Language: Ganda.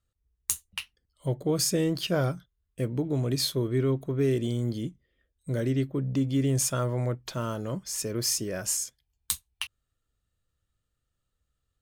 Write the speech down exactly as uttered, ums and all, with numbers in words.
Okwosa enkya ebbugumu lisuubirwa okuba eringi nga liri ku ddigiri nsanvu mu ttaano Celsius.